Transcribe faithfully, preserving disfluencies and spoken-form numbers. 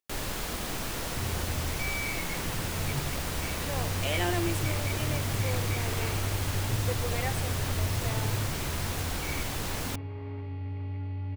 No, él ahora mismo no tiene forma de, de poder hacer nada, o sea.